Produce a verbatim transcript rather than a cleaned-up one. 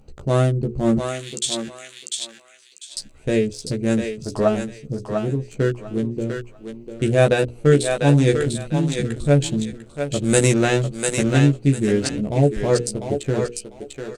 climbed upon face against the glass of the little church window. He had at first only a confused impression of many lamps and many figures in all parts of the church.